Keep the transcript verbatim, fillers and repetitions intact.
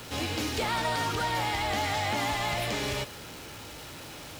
Get away.